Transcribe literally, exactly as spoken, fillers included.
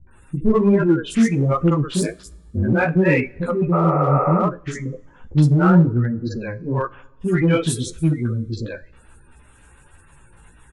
before we entered the treaty on October sixth, and that day, coming out of another treatment was nine grams a day, or three doses of three grams a day.